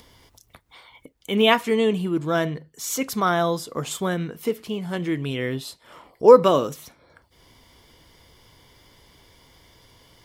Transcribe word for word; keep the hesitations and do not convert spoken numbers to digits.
In the afternoon, he would run six miles or swim fifteen hundred meters, or both.